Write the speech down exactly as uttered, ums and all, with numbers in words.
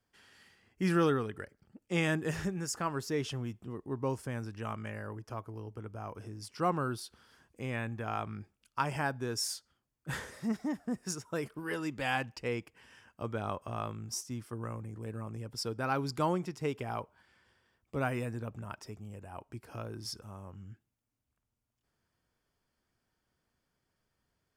he's really, really great. And in this conversation, we, we're both fans of John Mayer. We talk a little bit about his drummers. And um, I had this, this like really bad take about um, Steve Ferrone later on in the episode that I was going to take out, but I ended up not taking it out because um,